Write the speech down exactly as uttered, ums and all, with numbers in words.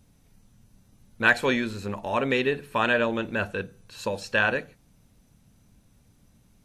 Maxwell uses an automated finite element method to solve static,